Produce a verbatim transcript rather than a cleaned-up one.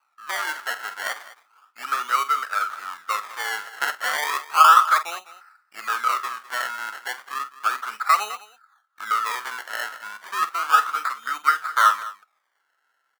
Very special guest. You may know them as the power couple. You may know them from Bexford, Breaks and Cuddles. You may know them as the beautiful residents of Newbridge from